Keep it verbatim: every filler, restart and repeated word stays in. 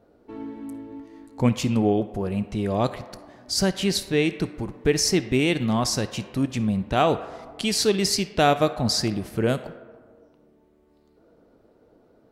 Continuou, porém, Teócrito, satisfeito por perceber nossa atitude mental, que solicitava conselho franco.